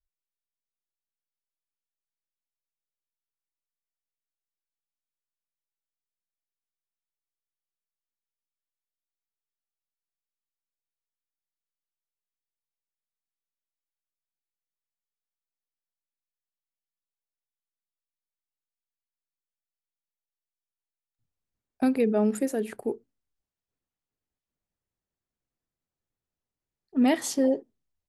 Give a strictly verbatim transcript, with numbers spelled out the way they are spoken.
Ok, bah on fait ça du coup. Merci.